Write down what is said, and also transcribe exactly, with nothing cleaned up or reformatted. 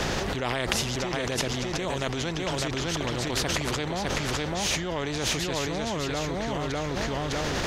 de la réactivité, de la réactivité, on a besoin de, on a besoin de, donc on s'appuie vraiment, s'appuie vraiment sur les associations. Là, en l'occurrence, là, en l'occurrence.